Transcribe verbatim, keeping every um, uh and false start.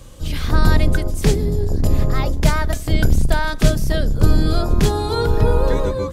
Your heart into two. I got a superstar closer. Ooh.